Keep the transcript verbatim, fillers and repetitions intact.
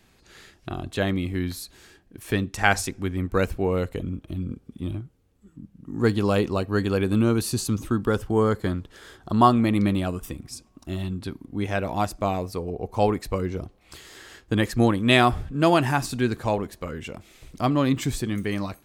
Uh, Jamie, who's fantastic within breath work and, and you know, regulate like regulated the nervous system through breath work and among many, many other things. And we had ice baths or, or cold exposure the next morning. Now, no one has to do the cold exposure. I'm not interested in being like,